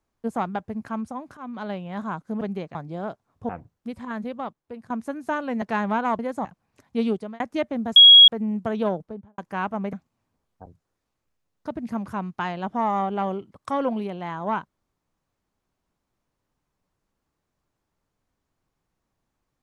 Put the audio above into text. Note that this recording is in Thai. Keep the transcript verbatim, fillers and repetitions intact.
คือสอนแบบเป็นคำสองคำอะไรอย่างเงี้ยค่ะคือมันเป็นเด็กสอนเยอะพบครับนิทานที่แบบเป็นคำสั้นๆเลยในการว่าเราไม่ได้สอนอยู่ๆจะมายัดเยียดเป็นภาษาเป็นประโยคเป็นพารากราฟอะไม่ได้ครับก็เป็นคำๆไปแล้วพอเราเข้าโรงเรียนแล้วอะ